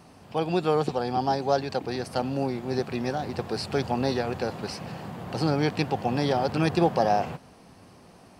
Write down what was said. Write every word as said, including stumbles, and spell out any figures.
Fue algo muy doloroso para mi mamá, igual ahorita pues ella está muy, muy deprimida, ahorita pues estoy con ella, ahorita pues pasando el mayor tiempo con ella, ahorita no hay tiempo para,